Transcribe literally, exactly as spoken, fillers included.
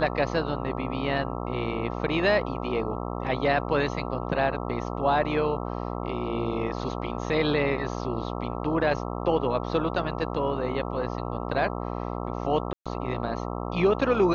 la casa donde vivían eh, Frida y Diego. Allá puedes encontrar vestuario, eh, sus pinceles, sus pinturas, todo, absolutamente todo de ella puedes encontrar, fotos y demás. Y otro lugar